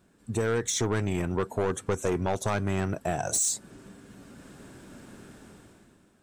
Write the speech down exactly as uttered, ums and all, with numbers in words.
Derek Sherinian records with a multi-man S.